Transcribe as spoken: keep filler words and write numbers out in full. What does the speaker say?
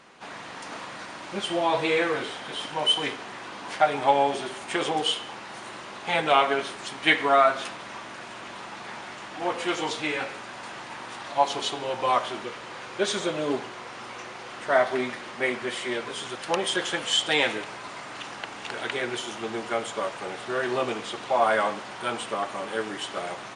This wall here is just mostly cutting holes, it's chisels, hand augers, some jig rods, more chisels here, also some more boxes. But this is a new trap we made this year. This is a twenty-six inch standard. Again, this is the new gun stock thing. It's very limited supply on gun stock on every style.